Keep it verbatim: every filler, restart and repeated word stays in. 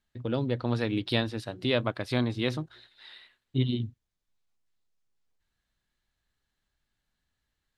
de Colombia, cómo se liquidan cesantías, vacaciones y eso. Y